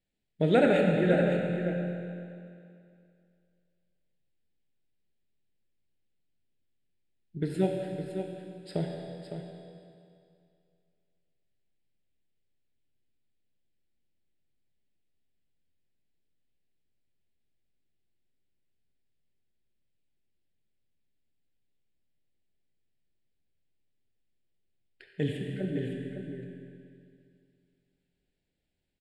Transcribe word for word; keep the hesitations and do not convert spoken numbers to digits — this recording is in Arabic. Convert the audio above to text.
والله انا بحب كده. بالظبط بالظبط. صح صح. الفكره ان